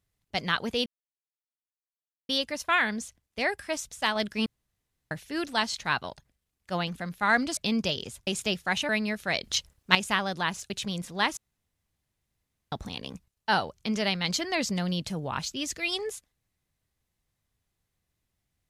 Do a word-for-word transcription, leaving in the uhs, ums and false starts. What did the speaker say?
But not with eighty Acres Farms. Their crisp salad greens are food less traveled, going from farm to in days. They stay fresher in your fridge. My salad lasts, which means less planning. Oh, and did I mention there's no need to wash these greens?